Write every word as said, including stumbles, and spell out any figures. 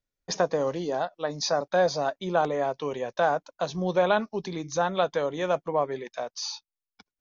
En aquesta teoria, la incertesa i l'aleatorietat es modelen utilitzant la teoria de probabilitats.